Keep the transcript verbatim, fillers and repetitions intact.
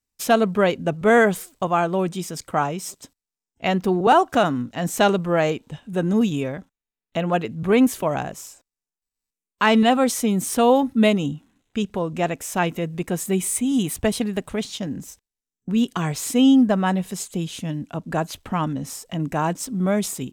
celebrate the birth of our Lord Jesus Christ and to welcome and celebrate the new year and what it brings for us, I never seen so many people get excited because they see, especially the Christians, we are seeing the manifestation of God's promise and God's mercy